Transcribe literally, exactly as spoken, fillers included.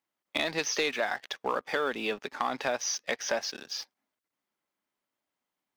and his stage act were a parody of the contest's excesses.